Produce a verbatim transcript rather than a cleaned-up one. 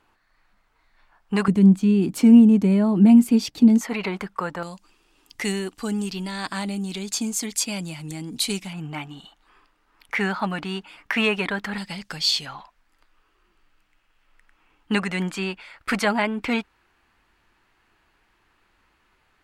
누구든지 증인이 되어 맹세시키는 소리를 듣고도 그 본 일이나 아는 일을 진술치 아니하면 죄가 있나니 그 허물이 그에게로 돌아갈 것이요. 누구든지 부정한 들